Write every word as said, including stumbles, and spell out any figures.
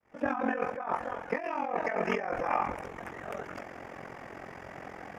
हमने उसका घेराव कर दिया था।